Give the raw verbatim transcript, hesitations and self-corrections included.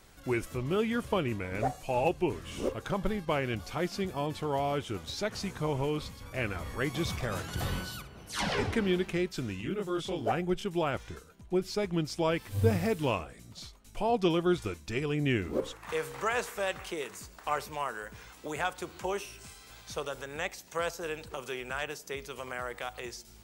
with familiar funny man Paul Bush, accompanied by an enticing entourage of sexy co-hosts and outrageous characters. It communicates in the universal language of laughter with segments like The Headlines. Paul delivers the daily news. If breastfed kids are smarter, we have to push so that the next president of the United States of America is